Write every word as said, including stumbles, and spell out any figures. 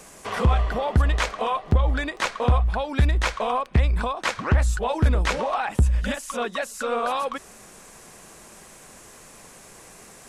Cut, pouring it up, rolling it up, holding it up, ain't her, that's swollen or what? Yes sir, yes sir.